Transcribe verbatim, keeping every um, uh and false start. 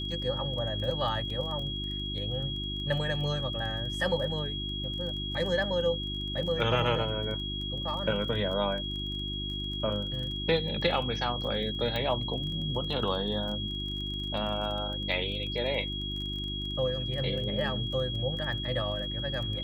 chứ kiểu ông gọi là nửa vời, kiểu ông dạng năm mươi năm mươi hoặc là sáu mươi bảy mươi, bảy mươi tám mươi luôn, bảy mươi ừ, rồi, rồi, rồi. cũng khó nữa. Ừ, tôi hiểu rồi. Ừ. Ừ. Thế, thế ông thì sao? Tôi tôi thấy ông cũng muốn theo đuổi uh, uh, nhảy này kia đấy. Tôi không chỉ tham gia nhảy đâu, tôi cũng muốn trở thành idol là kiểu phải cầm nhạc